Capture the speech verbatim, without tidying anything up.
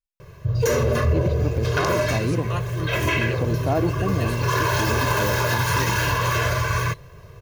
Eles tropeçaram e caíram, e o solitário comum